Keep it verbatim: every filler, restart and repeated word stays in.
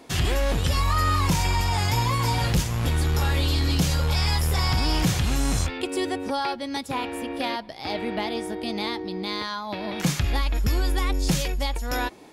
Club in my taxi cab, everybody's looking at me now like, who's that chick that's right?